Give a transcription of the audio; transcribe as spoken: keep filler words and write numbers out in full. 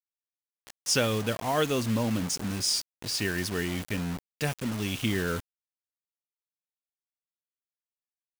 So there are those moments in this series where you can definitely hear